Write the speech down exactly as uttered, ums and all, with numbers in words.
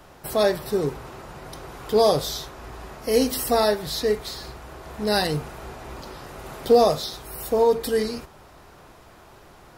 five two plus eight five six nine plus four three